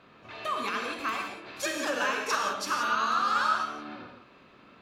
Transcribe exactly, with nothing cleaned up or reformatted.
道牙擂台真的来找茬。